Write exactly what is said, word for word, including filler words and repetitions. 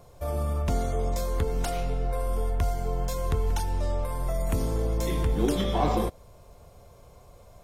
游击把手。